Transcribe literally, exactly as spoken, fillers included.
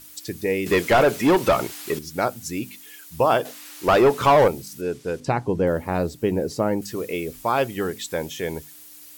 today. They've got a deal done. It is not Zeke, but La'el Collins, the, the tackle there, has been assigned to a five-year extension.